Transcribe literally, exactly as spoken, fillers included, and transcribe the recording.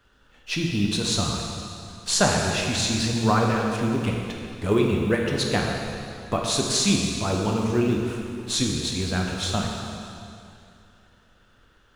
She heaves a sigh, sad as she sees him ride out through the gate, going in reckless gallop, but succeed by one of relief, soon as he is out of sight.